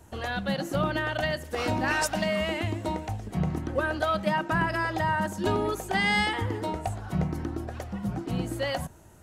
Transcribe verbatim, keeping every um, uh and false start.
Una persona respetable cuando te apagan las luces.